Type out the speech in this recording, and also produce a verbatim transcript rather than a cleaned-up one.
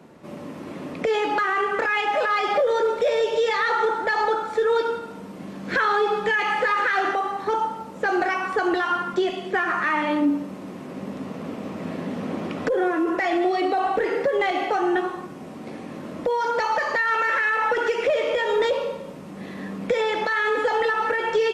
គេបានប្រែក្លាយខ្លួនគេជាអាវុធដ៏មុតស្រួចហើយកាចសាហាវបំផុតសម្រាប់សម្លាប់ជាតិសាសឯងគ្រាន់តែមួយបព្រិចភ្នែកប៉ុណ្ណោះពួកតុក្កតាមហាបច្ចេកទេសទាំងនេះគេបានសម្លាប់ប្រជា